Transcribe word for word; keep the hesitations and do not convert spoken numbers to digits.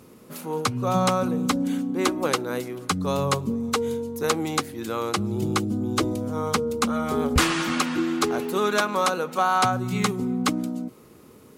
For calling, babe, when are you coming? Tell me if you don't need me. Uh, uh. I told them all about you.